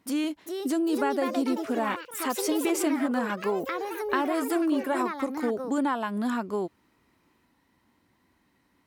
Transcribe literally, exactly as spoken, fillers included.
दि जोंनि बादायगिरिफोरा साबसिन बेसेन होनो हागौ आरो जोंनि ग्राहकफोरखौ बोना लांनो हागौ।